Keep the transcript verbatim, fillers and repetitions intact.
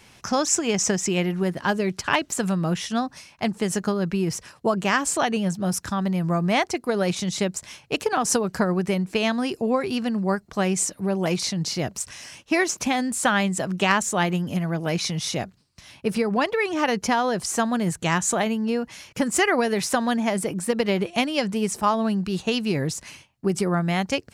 closely associated with other types of emotional and physical abuse. While gaslighting is most common in romantic relationships, it can also occur within family or even workplace relationships. Here's ten signs of gaslighting in a relationship. If you're wondering how to tell if someone is gaslighting you, consider whether someone has exhibited any of these following behaviors with your romantic,